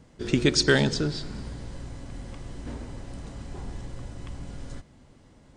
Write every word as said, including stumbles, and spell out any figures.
Peak experiences?